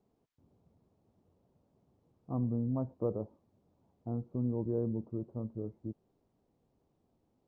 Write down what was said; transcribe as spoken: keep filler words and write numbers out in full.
I'm doing much better, and soon you'll be able to return to your seat.